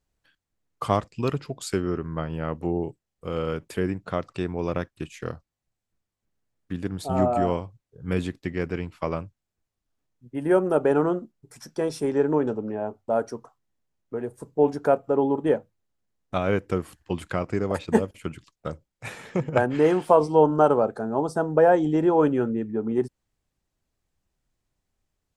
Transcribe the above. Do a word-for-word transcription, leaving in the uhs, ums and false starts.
Kartları çok seviyorum ben ya. Bu e, trading card game olarak geçiyor. Bilir misin? Aa, Yu-Gi-Oh, Magic the Gathering falan. biliyorum da ben onun küçükken şeylerini oynadım ya daha çok. Böyle futbolcu kartlar olurdu ya. Ha, evet tabii futbolcu kartıyla başladı abi çocukluktan. Bende en fazla onlar var kanka. Ama sen bayağı ileri oynuyorsun diye biliyorum. İleri